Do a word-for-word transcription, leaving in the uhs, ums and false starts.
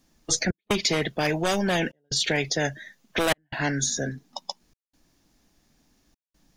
was completed by well-known illustrator Glen Hanson.